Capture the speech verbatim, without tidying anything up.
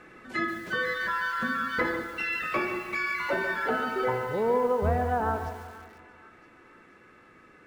Oh, the weather out